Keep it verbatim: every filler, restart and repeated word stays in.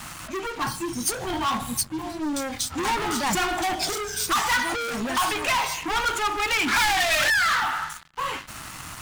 You don't perceive it. You come out. No, no. You want to die. Jump up. Attack me. Abike. You want to jump with me? Hey!